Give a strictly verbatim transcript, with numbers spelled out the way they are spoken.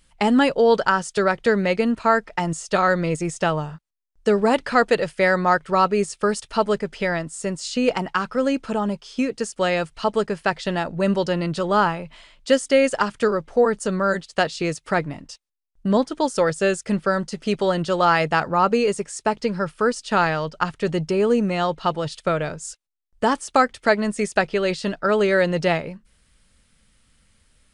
and my old-ass director Megan Park and star Maisie Stella. The red carpet affair marked Robbie's first public appearance since she and Ackerley put on a cute display of public affection at Wimbledon in July, just days after reports emerged that she is pregnant. Multiple sources confirmed to People in July that Robbie is expecting her first child after the Daily Mail published photos. That sparked pregnancy speculation earlier in the day.